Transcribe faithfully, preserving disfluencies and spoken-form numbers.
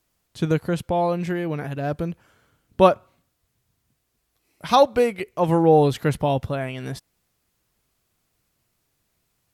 to the Chris Paul injury when it had happened. But how big of a role is Chris Paul playing in this?